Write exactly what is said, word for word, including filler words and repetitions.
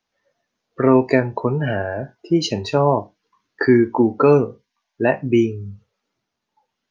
โปรแกรมค้นหาที่ฉันชอบคือกูเกิลและบิง